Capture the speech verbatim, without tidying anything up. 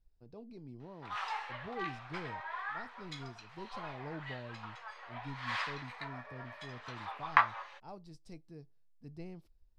But don't get me wrong, the boy is good. My thing is, if they're trying to lowball you and give you thirty-three, thirty-four, thirty-five, I'll just take the, the damn